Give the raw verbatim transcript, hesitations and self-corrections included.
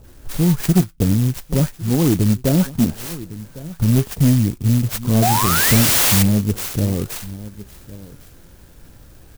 All should have been was just void and darkness. And this came the indescribable faint smell of the stars.